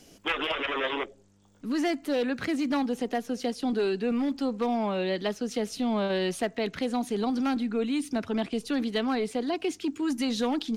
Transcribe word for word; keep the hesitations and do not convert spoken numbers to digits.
Bonjour, madame Aline. Vous êtes le président de cette association de, de Montauban. Euh, l'association euh, s'appelle Présence et lendemain du gaullisme. Ma première question, évidemment, est celle-là. Qu'est-ce qui pousse des gens qui